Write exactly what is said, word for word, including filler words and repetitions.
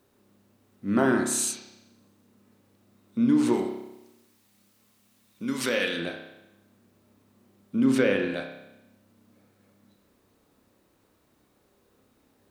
mince, nouveau, nouvelle, nouvelle.